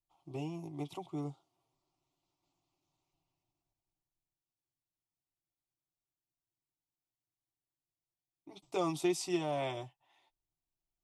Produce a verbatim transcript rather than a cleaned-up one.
Bem, bem tranquila. Então, não sei se é.